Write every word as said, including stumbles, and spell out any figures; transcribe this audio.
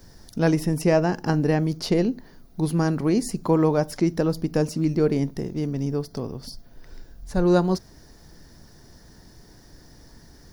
La licenciada Andrea Michelle Guzmán Ruiz, psicóloga adscrita al Hospital Civil de Oriente. Bienvenidos todos. Saludamos